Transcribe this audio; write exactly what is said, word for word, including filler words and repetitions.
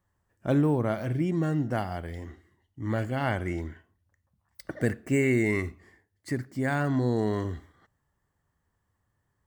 Allora, rimandare, magari perché cerchiamo